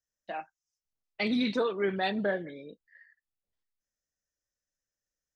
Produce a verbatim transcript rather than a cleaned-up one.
And you don't remember me.